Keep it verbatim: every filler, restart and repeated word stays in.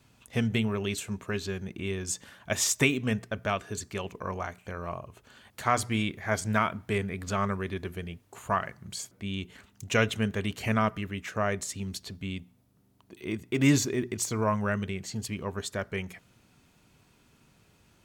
him being released from prison is a statement about his guilt or lack thereof. Cosby has not been exonerated of any crimes. The judgment that he cannot be retried seems to be, it, it is, it, it's the wrong remedy. It seems to be overstepping